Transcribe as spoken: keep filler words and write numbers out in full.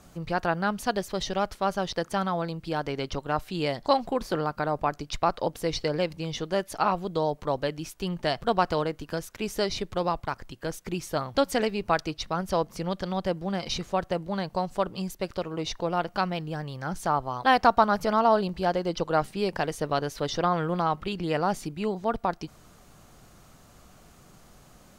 Din Piatra Neamț s-a desfășurat faza județeană a Olimpiadei de Geografie. Concursul la care au participat optzeci de elevi din județ a avut două probe distincte, proba teoretică scrisă și proba practică scrisă. Toți elevii participanți au obținut note bune și foarte bune, conform inspectorului școlar Camelia Nina Sava. La etapa națională a Olimpiadei de Geografie, care se va desfășura în luna aprilie la Sibiu, vor participa